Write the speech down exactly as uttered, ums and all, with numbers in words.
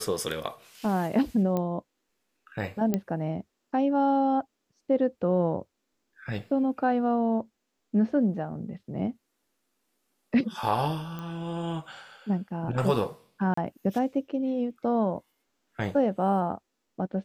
そう、それは。はい。あの、はい。何ですかね。会話してると、はい。人の会話を盗んじゃうんですね。はあ、なんか、ぐなるほど。はい。具体的に言うと、はい。例えば、私